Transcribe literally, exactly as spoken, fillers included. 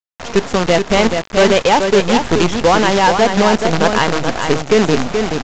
Stützung der Fans soll der erste Sieg für die Sporner ja seit neunzehnhunderteinundsiebzig gelingen.